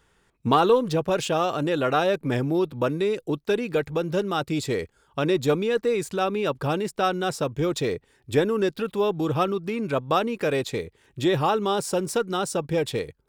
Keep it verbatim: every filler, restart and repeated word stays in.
માલોમ ઝફર શાહ અને લડાયક મહેમૂદ બંને ઉત્તરી ગઠબંધનમાંથી છે અને જમિયત એ ઇસ્લામી અફઘાનિસ્તાનના સભ્યો છે, જેનું નેતૃત્વ બુરહાનુદ્દીન રબ્બાની કરે છે, જે હાલમાં સંસદના સભ્ય છે.